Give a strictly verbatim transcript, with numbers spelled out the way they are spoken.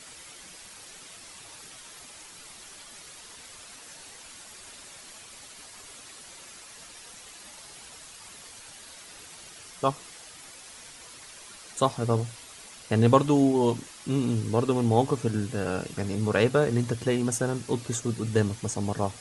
صح. صح طبعا. يعني برضو م- م، برضو من المواقف ال- يعني المرعبة ان انت تلاقي مثلا قط اسود قدامك مثلا مرة واحدة.